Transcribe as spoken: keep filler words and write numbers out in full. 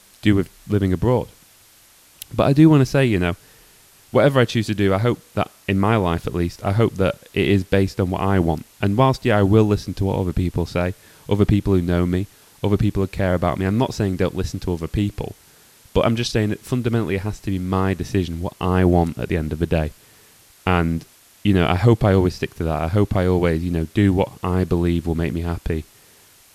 do with living abroad. But I do want to say, you know, whatever I choose to do, I hope that, in my life at least, I hope that it is based on what I want. And whilst, yeah, I will listen to what other people say, other people who know me, other people who care about me, I'm not saying don't listen to other people, but I'm just saying that fundamentally it has to be my decision, what I want at the end of the day. And, you know, I hope I always stick to that. I hope I always, you know, do what I believe will make me happy.